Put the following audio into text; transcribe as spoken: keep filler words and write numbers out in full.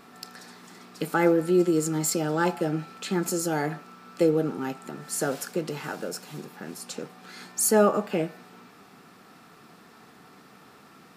if I review these and I see I like them, chances are they wouldn't like them. So it's good to have those kinds of friends too. So, okay.